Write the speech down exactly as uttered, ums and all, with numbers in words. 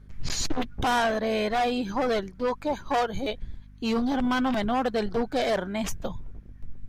Su padre era hijo del duque Jorge y un hermano menor del duque Ernesto.